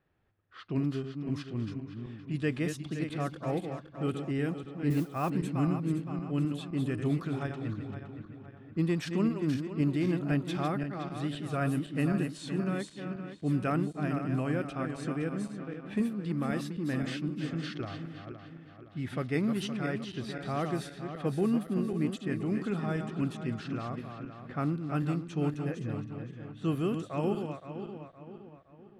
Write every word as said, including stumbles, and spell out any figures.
Stunde um Stunde. Wie der gestrige Tag auch, wird er in den Abend münden und in der Dunkelheit enden. In den Stunden, in denen ein Tag sich seinem Ende zuneigt, um dann ein neuer Tag zu werden, finden die meisten Menschen ihren Schlaf. Die Vergänglichkeit des Tages, verbunden mit der Dunkelheit und dem Schlaf, kann an den Tod erinnern. So wird auch